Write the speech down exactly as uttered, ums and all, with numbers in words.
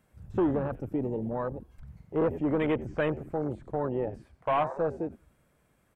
So you're going to have to feed a little more of it. If you're going to get the same performance of corn, yes. Process it,